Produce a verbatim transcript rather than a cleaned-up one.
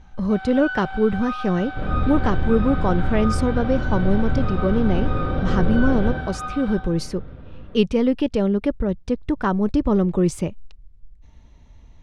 হোটেলৰ কাপোৰ ধোৱা সেৱাই মোৰ কাপোৰবোৰ কনফাৰেন্সৰ বাবে সময়মতে দিবনে নাই ভাবি মই অলপ অস্থিৰ হৈ পৰিছোঁ। এতিয়ালৈকে তেওঁলোকে প্ৰত্যেকটো কামতেই পলম কৰিছে।